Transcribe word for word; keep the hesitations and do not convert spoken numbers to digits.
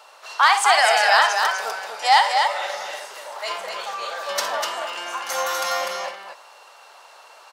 I say that was rap. Yeah? Yeah?